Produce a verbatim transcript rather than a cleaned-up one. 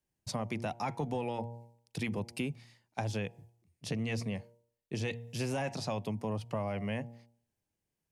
sa ma pýta, ako bolo tri bodky a že, že dnes nie. Že, že zajtra sa o tom porozprávajme.